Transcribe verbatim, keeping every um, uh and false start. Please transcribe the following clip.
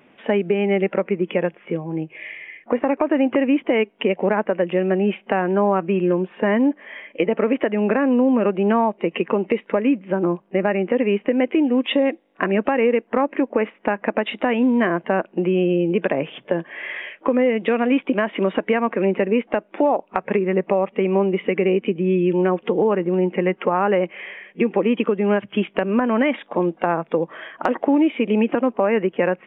sai bene le proprie dichiarazioni. Questa raccolta di interviste, che è curata dal germanista Noah Willumsen ed è provvista di un gran numero di note che contestualizzano le varie interviste, mette in luce, a mio parere, proprio questa capacità innata di, di Brecht. Come giornalisti, Massimo, sappiamo che un'intervista può aprire le porte ai mondi segreti di un autore, di un intellettuale, di un politico, di un artista, ma non è scontato. Alcuni si limitano poi a dichiarazioni